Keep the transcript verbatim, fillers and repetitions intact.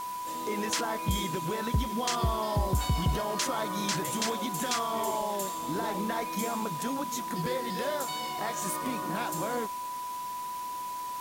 In this life, you either will or you won't. We don't try, you either do or you don't. Like Nike, I'ma do what you can bet it up. Actions speak, not words.